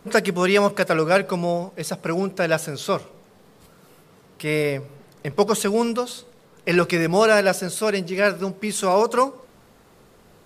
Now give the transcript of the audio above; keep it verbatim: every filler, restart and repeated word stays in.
Pregunta que podríamos catalogar como esas preguntas del ascensor, que en pocos segundos, en lo que demora el ascensor en llegar de un piso a otro,